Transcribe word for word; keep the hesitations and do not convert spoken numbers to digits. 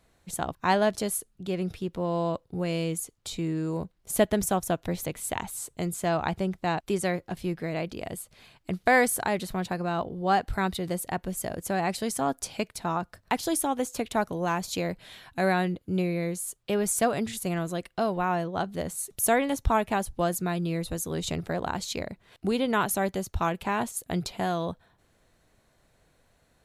yourself. I love just giving people ways to set themselves up for success. And so I think that these are a few great ideas. And first, I just want to talk about what prompted this episode. So I actually saw TikTok. I actually saw this TikTok last year around New Year's. It was so interesting. And I was like, oh, wow, I love this. Starting this podcast was my New Year's resolution for last year. We did not start this podcast until